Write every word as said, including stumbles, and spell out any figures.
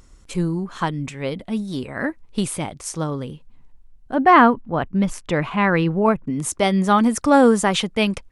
Two hundred a year, he said slowly. About what Mister Harry Wharton spends on his clothes, I should think.